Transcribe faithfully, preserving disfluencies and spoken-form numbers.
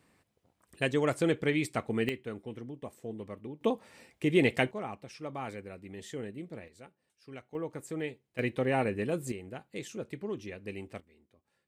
L'agevolazione prevista, come detto, è un contributo a fondo perduto che viene calcolata sulla base della dimensione di impresa, sulla collocazione territoriale dell'azienda e sulla tipologia dell'intervento.